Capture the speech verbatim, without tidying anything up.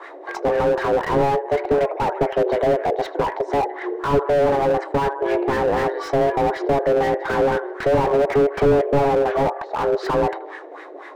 Um, I, I love this community quite quickly today, but just practice it. I'll be one of those walking down the see if there will still be no time. Feel like you can commit more in the hooks on solid.